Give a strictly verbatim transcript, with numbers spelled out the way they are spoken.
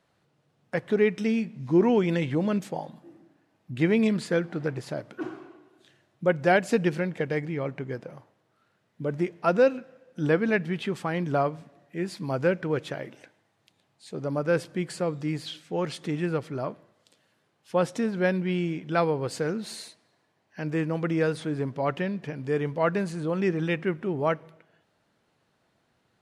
accurately Guru in a human form, giving himself to the disciple. But that's a different category altogether. But the other level at which you find love is mother to a child. So the mother speaks of these four stages of love. First is when we love ourselves and there is nobody else who is important, and their importance is only relative to what